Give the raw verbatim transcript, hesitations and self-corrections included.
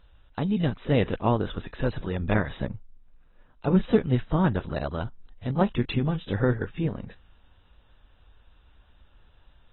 I need not say that all this was excessively embarrassing. I was certainly fond of Layla, and liked her too much to hurt her feelings.